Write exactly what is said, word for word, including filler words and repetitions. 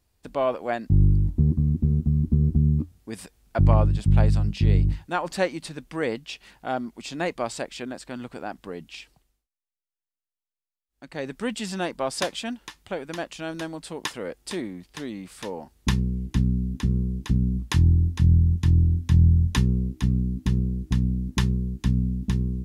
the bar that went with a bar that just plays on G. And that will take you to the bridge, um, which is an eight bar section. Let's go and look at that bridge. Okay, the bridge is an eight bar section. Play it with the metronome, then we'll talk through it. Two, three, four.